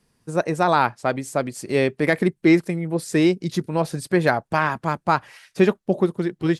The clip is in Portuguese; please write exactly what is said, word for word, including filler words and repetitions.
exa- exalar, sabe? Sabe? É, pegar aquele peso que tem em você e, tipo, nossa, despejar. Pá, pá, pá. Seja por coisa coisa